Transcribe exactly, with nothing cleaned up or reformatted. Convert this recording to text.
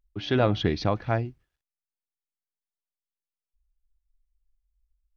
适量水烧开。